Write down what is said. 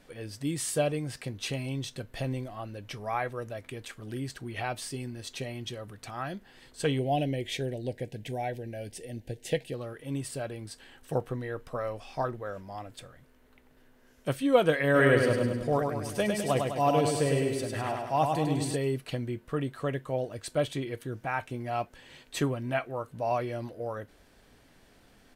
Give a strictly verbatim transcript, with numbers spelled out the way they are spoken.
is these settings can change depending on the driver that gets released. We have seen this change over time, so you want to make sure to look at the driver notes, in particular any settings for Premiere Pro hardware monitoring. A few other areas of importance, things like autosaves and how often you save can be pretty critical, especially if you're backing up to a network volume or